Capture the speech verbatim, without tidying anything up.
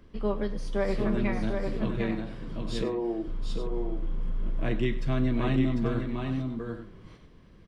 Go over the story so from here. Story from okay. Here. Okay. So, so I gave Tanya my number. Tanya my number.